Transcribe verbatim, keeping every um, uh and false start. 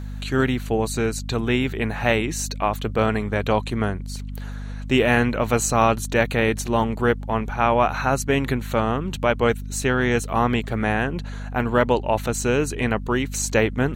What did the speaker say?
security forces to leave in haste after burning their documents. The end of Assad's decades-long grip on power has been confirmed by both Syria's army command and rebel officers in a brief statement